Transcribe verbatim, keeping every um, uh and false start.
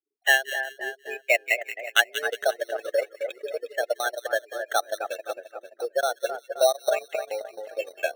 അഞ്ഞൂറ് കമ്പനികളുടെ ഇരുപത് ശതമാനത്തിലധികം കമ്പനികൾക്കും ഗുജറാത്തിൽ കോർപ്പറേറ്റ്